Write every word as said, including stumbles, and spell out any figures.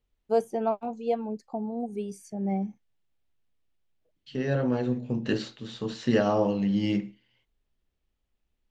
você não via muito como um vício, né? Que era mais um contexto social ali.